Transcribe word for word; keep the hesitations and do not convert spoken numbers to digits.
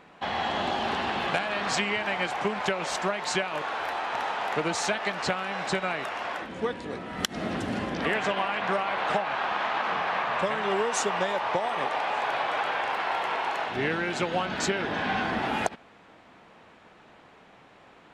That ends the inning as Punto strikes out for the second time tonight. Quickly. Here's a line drive caught. Tony La Russa may have bought it. Here is a one two.